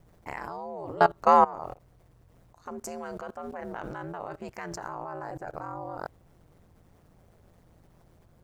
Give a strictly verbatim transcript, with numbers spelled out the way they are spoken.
แล้วแล้วก็ความจริงมันก็ต้องเป็นแบบนั้นแต่ว่าพี่กันจะเอาอะไรจากเราอะ